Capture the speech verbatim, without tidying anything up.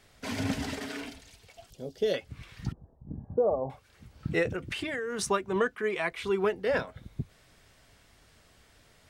Okay, so it appears like the mercury actually went down.